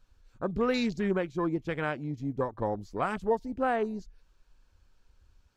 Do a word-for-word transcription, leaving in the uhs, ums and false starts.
And please do make sure you're checking out youtube dot com slash What's He Plays